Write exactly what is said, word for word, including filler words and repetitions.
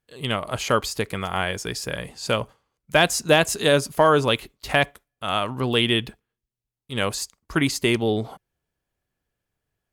you know, a sharp stick in the eye, as they say. So that's that's as far as like tech uh, related, you know, pretty stable